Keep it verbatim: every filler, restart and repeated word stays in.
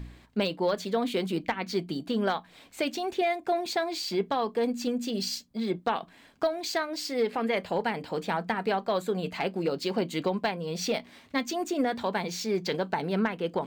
美国期中选举大致底定了，所以今天工商时报跟经济日报，工商是放在头版头条大标告诉你台股有机会直攻半年线，那经济呢头版是整个版面卖给广